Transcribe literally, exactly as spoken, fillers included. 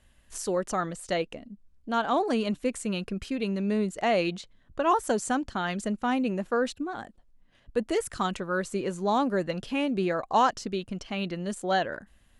sorts are mistaken, not only in fixing and computing the moon's age, but also sometimes in finding the first month. But this controversy is longer than can be or ought to be contained in this letter.